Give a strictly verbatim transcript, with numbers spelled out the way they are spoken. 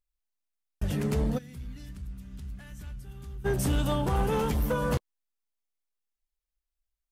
Into the waterfall.